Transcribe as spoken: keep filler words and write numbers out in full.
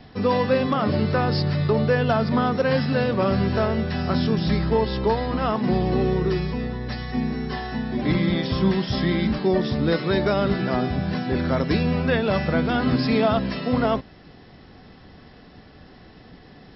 De mantas, donde las madres levantan a sus hijos con amor y sus hijos les regalan del jardín de la fragancia una